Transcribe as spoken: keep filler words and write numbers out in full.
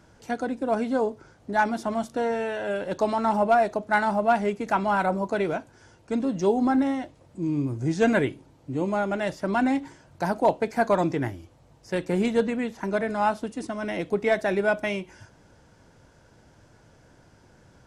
ख्या करिक रही जाऊ जे आमे समस्ते एक मन हवा एक प्राण हवा हेकि काम आरंभ करिबा किंतु जो माने विजनरी जो माने से माने काहाको अपेक्षा करंती नाही से कहीं जदि भी सांगरे न आसुची से माने एकुटिया चलिबा पई